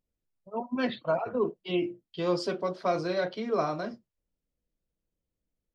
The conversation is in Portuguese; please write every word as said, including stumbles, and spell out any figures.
É um mestrado que, que você pode fazer aqui e lá, né?